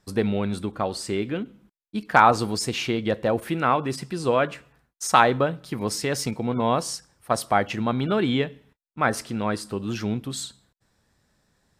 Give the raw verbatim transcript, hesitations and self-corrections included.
os demônios do Carl Sagan. E caso você chegue até o final desse episódio, saiba que você, assim como nós, faz parte de uma minoria, mas que nós todos juntos